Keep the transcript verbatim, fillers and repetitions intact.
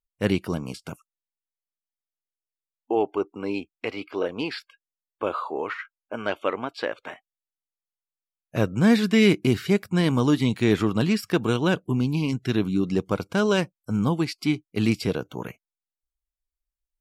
рекламистов. Опытный рекламист похож на фармацевта. Однажды эффектная молоденькая журналистка брала у меня интервью для портала «Новости литературы».